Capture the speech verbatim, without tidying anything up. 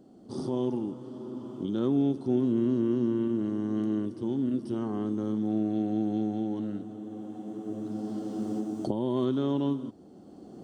لو كنتم تعلمون قال رب